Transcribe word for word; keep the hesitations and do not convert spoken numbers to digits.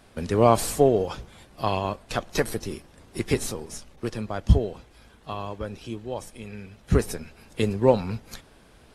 And there are four uh, captivity epistles written by Paul uh, when he was in prison in Rome.